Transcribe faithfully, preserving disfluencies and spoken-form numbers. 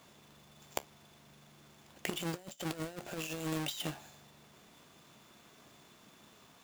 передача давай поженимся